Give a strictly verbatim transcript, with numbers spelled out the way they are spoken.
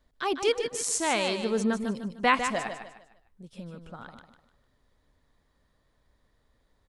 I didn't say there was nothing better, the king replied.